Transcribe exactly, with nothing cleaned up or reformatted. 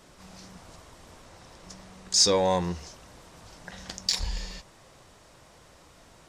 So, um,